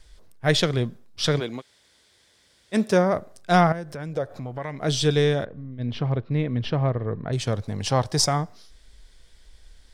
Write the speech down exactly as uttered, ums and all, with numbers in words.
هاي شغلة شغلة الم... انت قاعد عندك مباراة مأجلة من شهر اثنين من شهر اي شهر اثنين من شهر تسعة